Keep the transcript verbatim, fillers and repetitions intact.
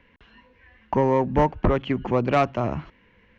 колобок против квадрата